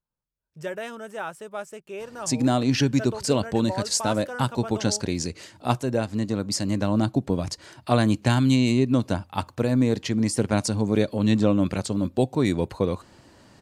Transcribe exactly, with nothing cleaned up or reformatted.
Signály, že by to chcela ponechať v stave ako počas krízy. A teda v nedeľu by sa nedalo nakupovať. Ale ani tam nie je jednota, ak premiér či minister práce hovoria o nedeľnom pracovnom pokoji v obchodoch.